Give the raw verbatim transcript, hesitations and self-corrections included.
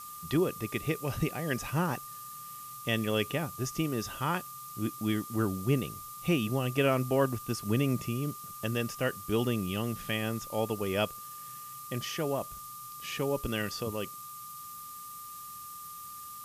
do it. They could hit while the iron's hot. And you're like, yeah, this team is hot. We, we're, we're winning. Hey, you want to get on board with this winning team and then start building young fans all the way up and show up. Show up in there. So, like,